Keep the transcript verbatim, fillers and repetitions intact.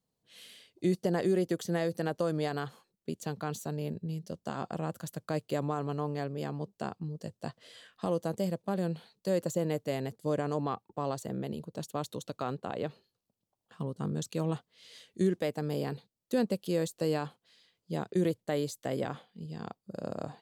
yhtenä yrityksenä, yhtenä toimijana pizzan kanssa niin, niin tota, ratkaista kaikkia maailman ongelmia, mutta, mutta että halutaan tehdä paljon töitä sen eteen, että voidaan oma palasemme niin kuin tästä vastuusta kantaa ja halutaan myöskin olla ylpeitä meidän työntekijöistä ja, ja yrittäjistä ja, ja,